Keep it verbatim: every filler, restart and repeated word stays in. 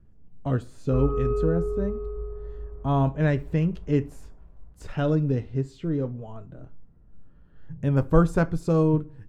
are so interesting. Um, and I think it's telling the history of Wanda. In the first episode,